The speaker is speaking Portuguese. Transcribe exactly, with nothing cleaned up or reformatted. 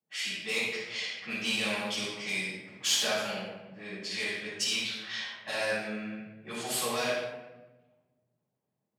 feedback, que me digam aquilo que gostavam de, de ver debatido. Um, eu vou falar